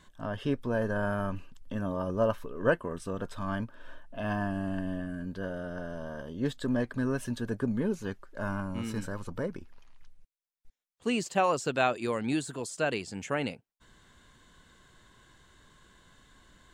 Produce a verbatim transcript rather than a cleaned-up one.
Uh, he played uh, you know a lot of records all the time, and uh, used to make me listen to the good music uh, mm. since I was a baby. Please tell us about your musical studies and training.